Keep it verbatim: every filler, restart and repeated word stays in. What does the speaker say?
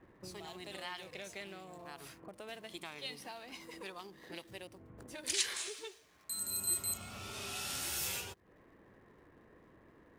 Suena Mal, muy pero raro. Yo creo que no. Raro. Corto verde. Quita verde. ¿Quién sabe? Pero vamos, me lo espero tú. Yo